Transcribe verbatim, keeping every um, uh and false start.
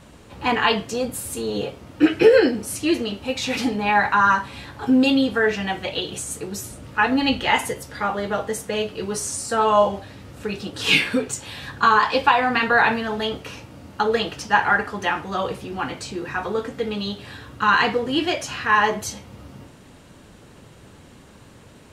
And I did see, excuse me, pictured in there uh, a mini version of the Ace. It was, I'm gonna guess it's probably about this big. It was so freaking cute. Uh, if I remember, I'm gonna link a link to that article down below if you wanted to have a look at the mini. Uh, I believe it had